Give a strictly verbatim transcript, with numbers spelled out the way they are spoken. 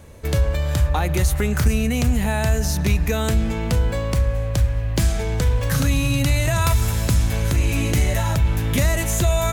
I guess spring cleaning has begun. Clean it up, clean it up, get it sorted.